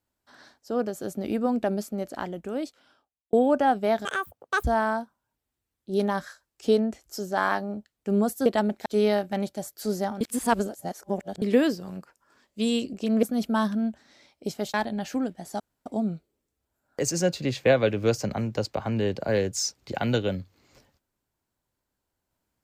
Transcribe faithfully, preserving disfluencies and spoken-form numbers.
So, das ist eine Übung, da müssen jetzt alle durch. Oder wäre es besser, je nach Kind zu sagen, du musst dir damit stehen, wenn ich das zu sehr und das habe selbst die Lösung. Wie gehen wir es nicht machen? Ich verstehe in der Schule besser um. Es ist natürlich schwer, weil du wirst dann anders behandelt als die anderen.